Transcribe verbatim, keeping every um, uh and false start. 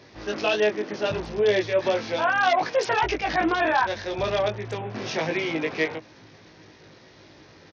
تطلع لي هيك كيس ألف هيك يا برشا. اه وقت اشتريت لك آخر مرة؟ آخر مرة عندي تو شهرين هيك.